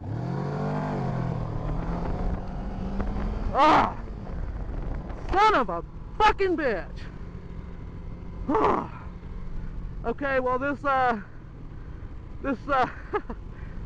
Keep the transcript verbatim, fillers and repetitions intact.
Ah! Son of a fucking bitch! Okay, well this, uh, this, uh,